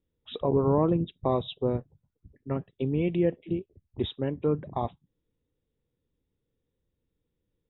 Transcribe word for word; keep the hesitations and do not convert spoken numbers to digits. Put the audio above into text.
Our rolling spars were not immediately dismantled after.